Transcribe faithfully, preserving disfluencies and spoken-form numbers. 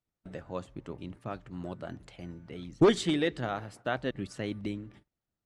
at the hospital, in fact more than ten days, which he later started residing